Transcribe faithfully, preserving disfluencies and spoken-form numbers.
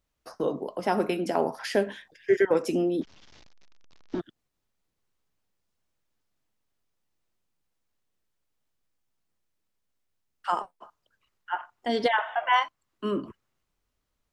喝过，我下回给你讲我生吃这种经历。嗯，好，那就这样，拜拜。嗯。